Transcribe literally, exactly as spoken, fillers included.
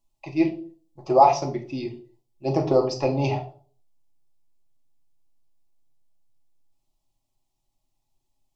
كتير بتبقى احسن بكتير، اللي انت بتبقى مستنيها.